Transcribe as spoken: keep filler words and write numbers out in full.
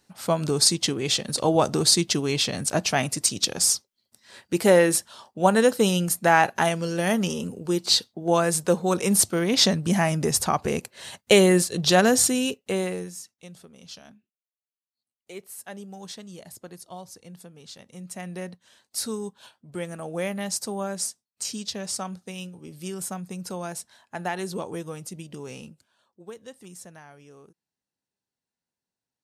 from those situations or what those situations are trying to teach us. Because one of the things that I am learning, which was the whole inspiration behind this topic, is jealousy is information. It's an emotion, yes, but it's also information intended to bring an awareness to us, teach us something, reveal something to us, and that is what we're going to be doing with the three scenarios.